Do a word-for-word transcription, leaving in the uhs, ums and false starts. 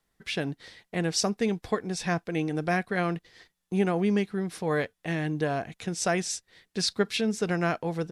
And if something important is happening in the background, you know, we make room for it, and uh, concise descriptions that are not over the